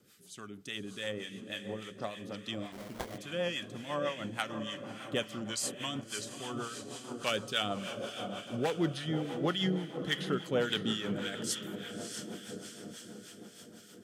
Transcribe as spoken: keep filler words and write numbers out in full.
sort of day to day, and, and what are the problems I'm dealing with today and tomorrow, and how do we get through this month, this quarter. But um, what would you, what do you picture Claire to be in the next